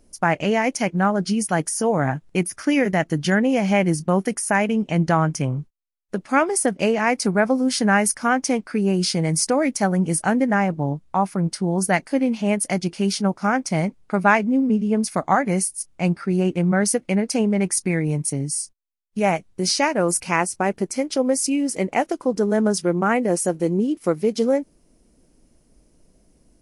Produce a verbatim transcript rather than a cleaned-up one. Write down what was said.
by A I technologies like Sora, it's clear that the journey ahead is both exciting and daunting. The promise of A I to revolutionize content creation and storytelling is undeniable, offering tools that could enhance educational content, provide new mediums for artists, and create immersive entertainment experiences. Yet, the shadows cast by potential misuse and ethical dilemmas remind us of the need for vigilance